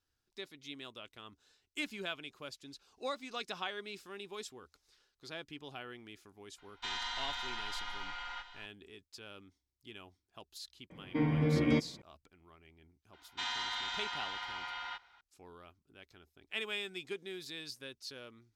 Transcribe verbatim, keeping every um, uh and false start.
diff at gmail dot com if you have any questions, or if you'd like to hire me for any voice work, because I have people hiring me for voice work, and it's awfully nice of them, and it, um, you know, helps keep my websites up and running and helps replenish my PayPal account for uh, that kind of thing. Anyway, and the good news is that um,